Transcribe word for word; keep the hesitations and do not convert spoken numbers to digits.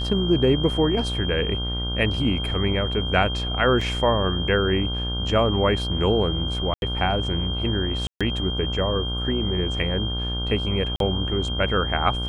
left him the day before yesterday, and he, coming out of that Irish farm dairy John Weiss Nolan's wife has in Henry Street with a jar of cream in his hand, taking it home to his better half,